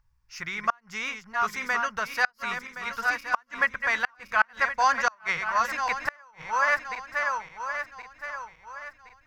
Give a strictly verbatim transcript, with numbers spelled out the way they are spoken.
ਸ਼੍ਰੀਮਾਨ ਜੀ, ਤੁਸੀਂ ਮੈਨੂੰ ਦੱਸਿਆ ਸੀ ਕਿ ਤੁਸੀਂ ਪੰਜ ਮਿੰਟ ਪਹਿਲਾਂ ਟਿਕਾਣੇ ਤੇ ਪਹੁੰਚ ਜਾਓਗੇ। ਤੁਸੀਂ ਕਿੱਥੇ ਹੋ? ਓਏ ਕਿੱਥੇ ਹੋ? ਓਏ ਕਿੱਥੇ ਹੋ?